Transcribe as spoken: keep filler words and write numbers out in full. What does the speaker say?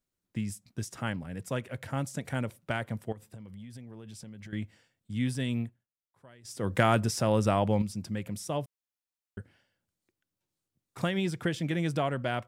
these this timeline. It's like a constant kind of back and forth with him of using religious imagery, using Christ or God to sell his albums and to make himself, claiming he's a Christian, getting his daughter baptized,